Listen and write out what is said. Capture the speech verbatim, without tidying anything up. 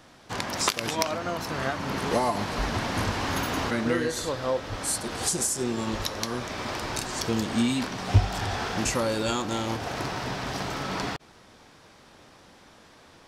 Spicy. Well, I don't know what's gonna happen. Wow. Maybe this will help. Stick this in the car. It's gonna eat and try it out now.